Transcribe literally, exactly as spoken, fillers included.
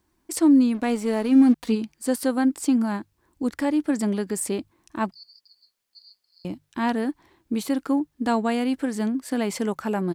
बै समनि बायजोआरि मन्थ्रि जस'वन्त सिंहआ उदखारिफोरजों लोगोसे आफगानिस्तानआव दावबायो आरो बिसोरखौ दावबायारिफोरजों सोलाय सोल' खालामो।